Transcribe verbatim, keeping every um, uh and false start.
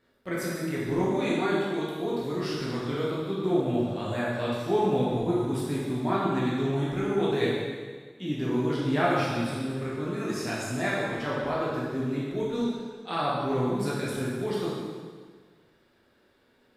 Працівники бурової мають от-от вирушити вертольотом додому, але платформу обох густий туман невідомої природи. І дивовижні явища на цьому не припинилися, з неба почав падати димний попіл, а бурову затесли поштовх